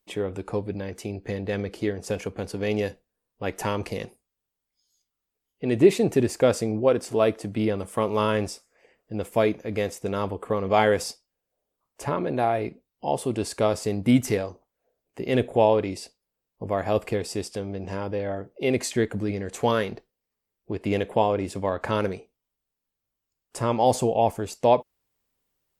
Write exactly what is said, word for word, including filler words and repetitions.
nature of the COVID nineteen pandemic here in central Pennsylvania like Tom can. In addition to discussing what it's like to be on the front lines in the fight against the novel coronavirus, Tom and I also discuss in detail the inequalities of our healthcare system and how they are inextricably intertwined with the inequalities of our economy. Tom also offers thought